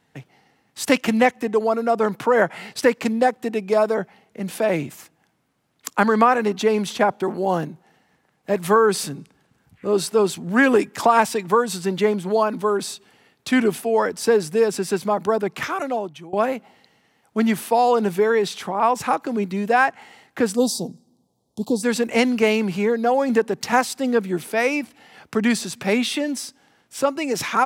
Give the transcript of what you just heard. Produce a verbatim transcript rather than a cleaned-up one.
Stay connected to one another in prayer. Stay connected together in faith. I'm reminded of James chapter one, that verse and those, those really classic verses in James one, verse two to four. It says this, it says, my brother, count it all joy when you fall into various trials. How can we do that? Because listen, because there's an end game here, knowing that the testing of your faith produces patience. Something is happening.